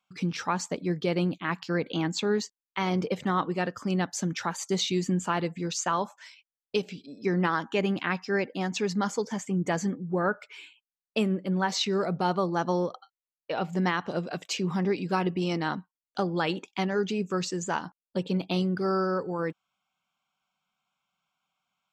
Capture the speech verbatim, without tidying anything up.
can trust that you're getting accurate answers. And if not, we got to clean up some trust issues inside of yourself. If you're not getting accurate answers, muscle testing doesn't work in, unless you're above a level of the map of, of two hundred. You got to be in a, a light energy versus a, like an anger or